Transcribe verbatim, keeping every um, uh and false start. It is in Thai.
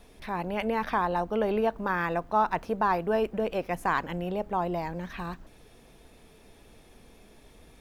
ค่ะเนี่ยเนี่ยค่ะเราก็เลยเรียกมาแล้วก็อธิบายด้วยด้วยเอกสารอันนี้เรียบร้อยแล้วนะคะ